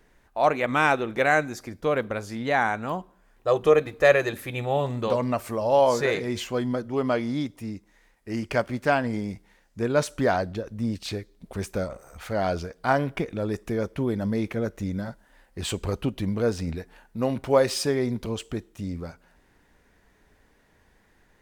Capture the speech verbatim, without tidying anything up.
Jorge Amado, il grande scrittore brasiliano, l'autore di Terre del Finimondo, Donna Flor, sì, e i suoi due mariti e i capitani della spiaggia, dice questa frase: anche la letteratura in America Latina e soprattutto in Brasile non può essere introspettiva.